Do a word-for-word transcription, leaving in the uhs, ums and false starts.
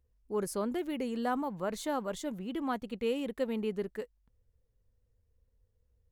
ஒரு சொந்த வீடு இல்லாம வருஷா வருஷம் வீடு மாத்திக்கிட்டே இருக்க வேண்டியது இருக்கு.